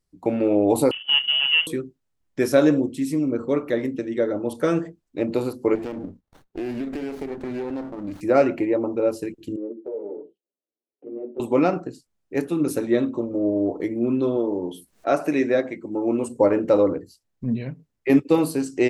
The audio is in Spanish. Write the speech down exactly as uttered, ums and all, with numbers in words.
como, o sea, te sale muchísimo mejor que alguien te diga hagamos canje. Entonces, por ejemplo, eh, yo quería hacer otro día una publicidad y quería mandar a hacer quinientos quinientos volantes. Estos me salían como en unos, hazte la idea que como en unos cuarenta dólares. Ya. Entonces, eh,